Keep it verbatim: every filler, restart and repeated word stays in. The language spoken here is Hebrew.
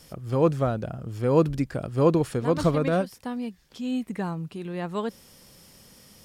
ועוד ועדה, ועוד בדיקה, ועוד רופא, ועוד חוות דעת. למה שמישהו סתם יגיד גם, כאילו יעבור את